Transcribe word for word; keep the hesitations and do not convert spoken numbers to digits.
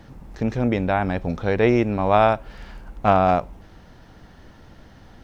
ขึ้นเครื่องบินได้ไหมผมเคยได้ยินมาว่า